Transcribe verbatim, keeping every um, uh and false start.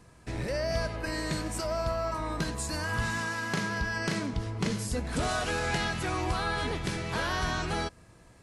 Happens all the time. It's a quarter